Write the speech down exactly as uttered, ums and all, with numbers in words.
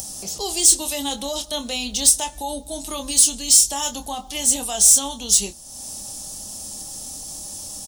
O vice-governador também destacou o compromisso do Estado com a preservação dos recursos